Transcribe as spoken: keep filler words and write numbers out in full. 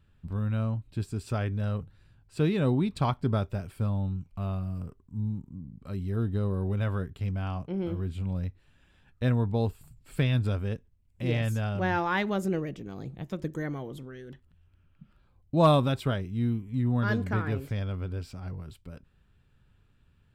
Bruno, just a side note. So, you know, we talked about that film uh, a year ago or whenever it came out mm-hmm. originally, and we're both fans of it. Yes. And um, well, I wasn't originally. I thought the grandma was rude. Well, that's right. You you weren't Unkind. as big a fan of it as I was, but